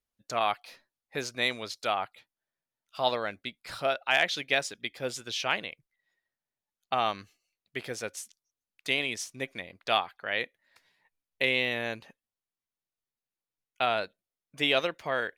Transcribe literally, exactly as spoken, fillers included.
Doc. His name was Doc Halloran because I actually guess it because of The Shining. Um, because that's Danny's nickname, Doc, right? And uh, the other part